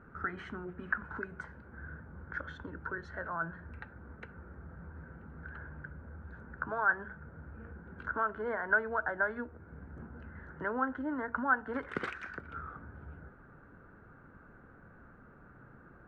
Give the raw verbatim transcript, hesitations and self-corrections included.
Creation will be complete. Just need to put his head on. Come on. Come on, get in. I know you want, I know you, I know you want to get in there. Come on, get it.